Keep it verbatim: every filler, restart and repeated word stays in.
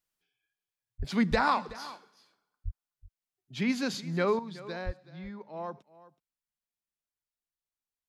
And so we doubt. Jesus knows that you are